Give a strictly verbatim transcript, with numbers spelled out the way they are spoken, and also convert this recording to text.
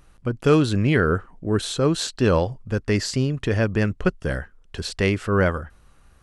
But those nearer were so still that they seemed to have been put there to stay forever.